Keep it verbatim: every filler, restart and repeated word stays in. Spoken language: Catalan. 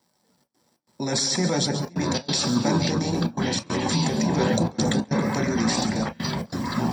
Les seves activitats van tenir una significativa cobertura periodística.